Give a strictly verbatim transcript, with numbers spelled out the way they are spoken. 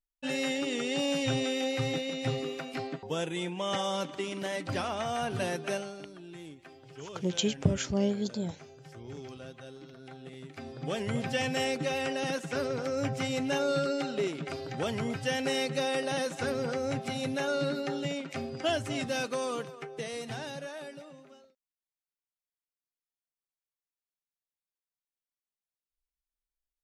Включить пошлое везде. ವಂಚನೆಗಳ ಸಂಚಿನಲ್ಲಿ ವಂಚನೆಗಳ ಸಂಚಿನಲ್ಲಿ ಹಸಿದ ಗೊಟ್ಟೆ ನರಳುವ